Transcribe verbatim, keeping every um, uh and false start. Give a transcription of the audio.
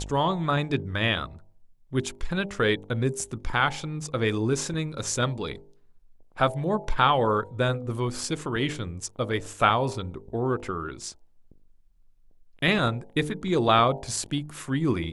strong-minded man, which penetrate amidst the passions of a listening assembly, have more power than the vociferations of a thousand orators. And if it be allowed to speak freely